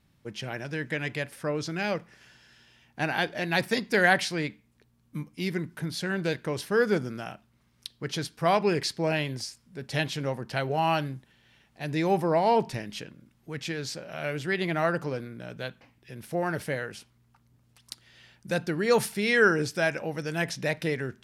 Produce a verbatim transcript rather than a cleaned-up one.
with China. They're going to get frozen out. And I, and I think they're actually even concerned that it goes further than that, which is probably explains the tension over Taiwan and the overall tension, which is, uh, I was reading an article in uh, that in Foreign Affairs, that the real fear is that over the next decade or